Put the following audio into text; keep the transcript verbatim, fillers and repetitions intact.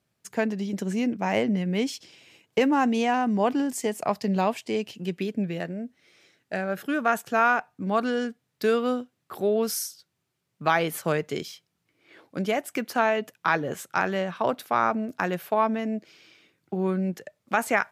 Das könnte dich interessieren, weil nämlich immer mehr Models jetzt auf den Laufsteg gebeten werden. Äh, früher war es klar, Model, dürr, groß, weißhäutig. Und jetzt gibt es halt alles. Alle Hautfarben, alle Formen. Und was ja